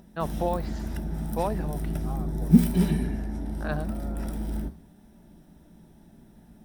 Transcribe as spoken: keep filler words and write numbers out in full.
Não, pós. Pós-rock. Ah, pós. Aham.